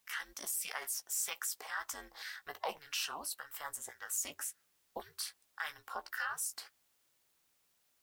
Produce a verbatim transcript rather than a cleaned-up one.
Bekannt ist sie als Sexpertin mit eigenen Shows beim Fernsehsender Six und einem Podcast